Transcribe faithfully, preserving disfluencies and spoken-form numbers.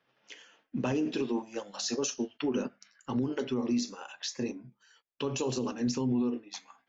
Va introduir en la seva escultura, amb un naturalisme extrem, tots els elements del modernisme.